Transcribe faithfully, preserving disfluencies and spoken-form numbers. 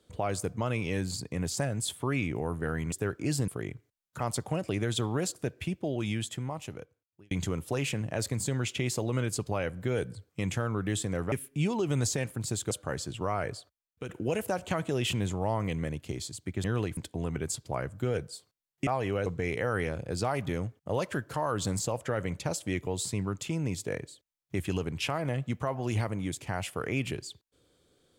implies that money is, in a sense, free or very there isn't free. Consequently, there's a risk that people will use too much of it, leading to inflation as consumers chase a limited supply of goods, in turn reducing their value. If you live in the San Francisco, prices rise. But what if that calculation is wrong in many cases because nearly a limited supply of goods? Value as a Bay Area, as I do, electric cars and self-driving test vehicles seem routine these days. If you live in China, you probably haven't used cash for ages.